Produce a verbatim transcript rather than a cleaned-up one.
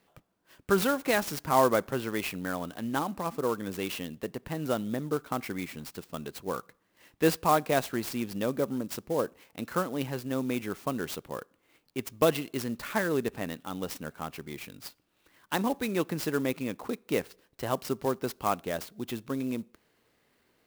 PreserveCast is powered by Preservation Maryland, a nonprofit organization that depends on member contributions to fund its work. This podcast receives no government support and currently has no major funder support. Its budget is entirely dependent on listener contributions. I'm hoping you'll consider making a quick gift to help support this podcast, which is bringing in